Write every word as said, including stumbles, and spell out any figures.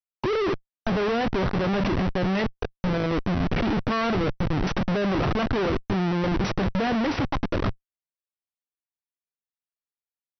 كل أدوات وخدمات الإنترنت في إطار الاستخدام الأخلاقي والاستخدام ليس فقط